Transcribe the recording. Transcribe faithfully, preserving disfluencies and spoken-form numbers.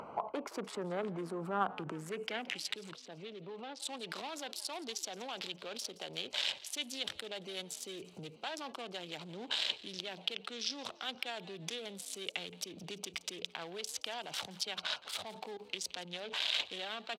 exceptionnel des ovins et des équins, puisque, vous le savez, les bovins sont les grands absents des salons agricoles cette année. C'est dire que la D N C n'est pas encore derrière nous. Il y a quelques jours, un cas de D N C a été détecté à Huesca, à la frontière franco-espagnole, et a impacté